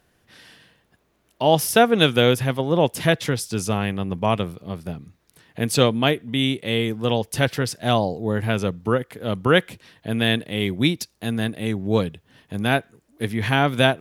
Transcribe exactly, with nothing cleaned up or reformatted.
All seven of those have a little Tetris design on the bottom of them. And so it might be a little Tetris L where it has a brick, a brick, and then a wheat, and then a wood. And that, if you have that